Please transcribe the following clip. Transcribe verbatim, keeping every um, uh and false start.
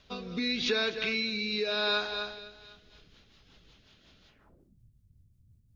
شقيا